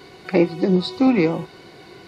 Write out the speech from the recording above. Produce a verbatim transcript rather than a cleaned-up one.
painted in the studio.